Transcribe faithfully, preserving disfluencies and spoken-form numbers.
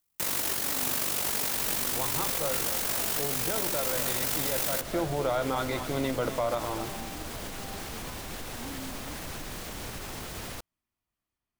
वहाँ पर ऑब्जर्व कर रहे हैं कि ऐसा क्यों हो रहा है, मैं आगे क्यों नहीं बढ़ पा रहा हूँ।